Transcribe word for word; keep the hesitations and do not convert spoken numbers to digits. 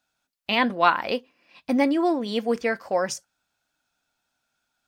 and why, and then you will leave with your course